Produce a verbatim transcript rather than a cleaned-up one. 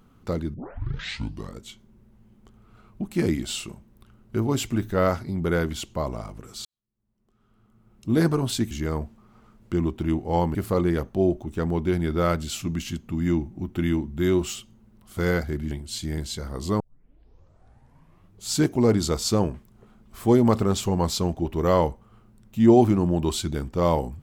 talidade. O que é isso? Eu vou explicar em breves palavras. Lembram-se que Gião, pelo trio homem, que falei há pouco que a modernidade substituiu o trio Deus, fé, religião, ciência, razão? Secularização foi uma transformação cultural que houve no mundo ocidental